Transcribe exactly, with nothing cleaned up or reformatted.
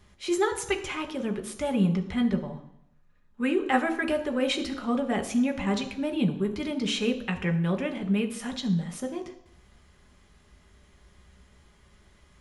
She's not spectacular, but steady and dependable. Will you ever forget the way she took hold of that senior pageant committee and whipped it into shape after Mildred had made such a mess of it?